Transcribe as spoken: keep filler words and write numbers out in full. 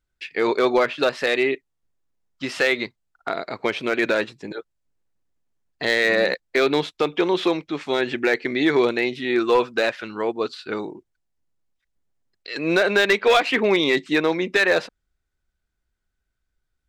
Eu, eu gosto da série que segue a, a continuidade, entendeu? É, eu não, tanto que eu não sou muito fã de Black Mirror, nem de Love, Death and Robots. Eu, não, não é nem que eu ache ruim, é que não me interessa.